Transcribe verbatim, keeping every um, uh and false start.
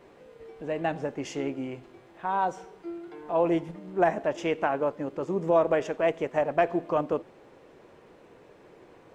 Ez egy nemzetiségi ház, ahol így lehetett sétálgatni ott az udvarba, és akkor egy-két helyre bekukkantott.